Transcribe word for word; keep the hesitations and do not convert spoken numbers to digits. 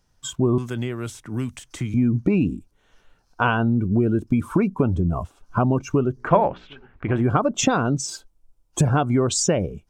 will the nearest route to you be? And will it be frequent enough? How much will it cost? Because you have a chance to have your say.